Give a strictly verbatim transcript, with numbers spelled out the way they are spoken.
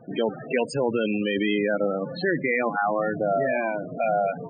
Gil, Gil Tilden, maybe, I don't know. Sure, Gail Howard. Uh, yeah. Uh,